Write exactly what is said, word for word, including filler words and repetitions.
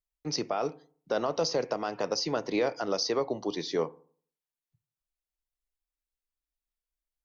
principal denota certa manca de simetria en la seva composició.